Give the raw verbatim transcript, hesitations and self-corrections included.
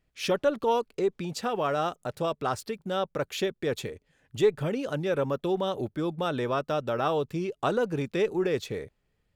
Shuttlecock એ પીંછાવાળા અથવા પ્લાસ્ટિકના પ્રક્ષેપ્ય છે જે ઘણી અન્ય રમતોમાં ઉપયોગમાં લેવાતા દડાઓથી અલગ રીતે ઉડે છે.